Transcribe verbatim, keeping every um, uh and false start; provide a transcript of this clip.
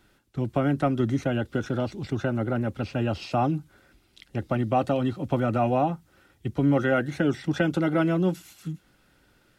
to pamiętam do dzisiaj, jak pierwszy raz usłyszałem nagrania Presleya z Sun, jak pani Beata o nich opowiadała i pomimo, że ja dzisiaj już słyszałem te nagrania no w,